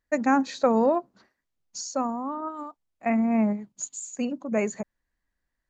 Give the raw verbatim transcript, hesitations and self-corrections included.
Você gastou só é, cinco, dez reais.